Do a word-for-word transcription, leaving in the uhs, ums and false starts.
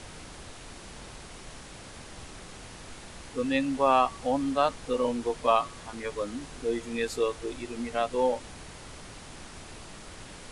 음행과 온갖 더러운 것과 탐욕은 너희 중에서 그 이름이라도